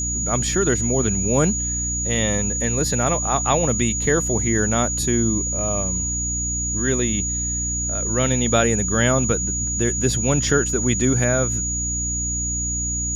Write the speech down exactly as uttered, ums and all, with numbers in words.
I'm sure there's more than one. And and listen, I don't. I, I want to be careful here not to um, really uh, run anybody in the ground. But th- there, this one church that we do have,